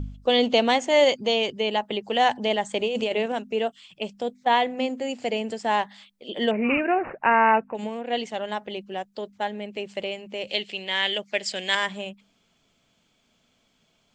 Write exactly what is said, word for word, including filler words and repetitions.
con el tema ese de, de, de la película, de la serie de Diario de Vampiro, es totalmente diferente. O sea, l- los libros a cómo realizaron la película, totalmente diferente. El final, los personajes.